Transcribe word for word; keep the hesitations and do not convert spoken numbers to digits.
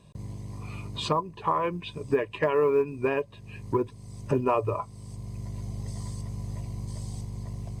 Sometimes their caravan met with another.